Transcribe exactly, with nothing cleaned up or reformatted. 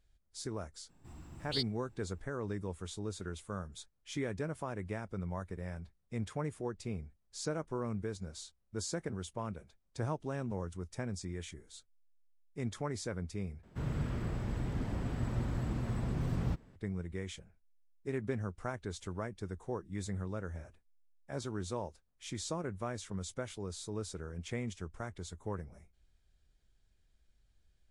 Silex. Having worked as a paralegal for solicitors firms, she identified a gap in the market and, in twenty fourteen, set up her own business, The Second Respondent, to help landlords with tenancy issues. In twenty seventeen, litigation. It had been her practice to write to the court using her letterhead. As a result, she sought advice from a specialist solicitor and changed her practice accordingly.